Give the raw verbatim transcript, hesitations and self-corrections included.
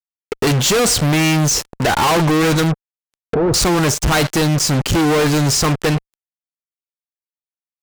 It just means the algorithm, or someone has typed in some keywords into something,